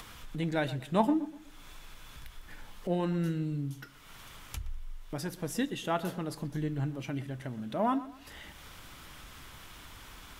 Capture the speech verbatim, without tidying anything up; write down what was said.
den gleichen Knochen. Und was jetzt passiert, ich starte jetzt mal das Kompilieren, kann wahrscheinlich wieder einen kleinen Moment dauern.